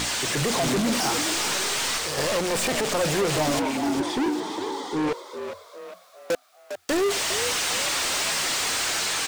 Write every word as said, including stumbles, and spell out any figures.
Et c'est donc en deux mille un. Elle ne fait que traduire dans le sud.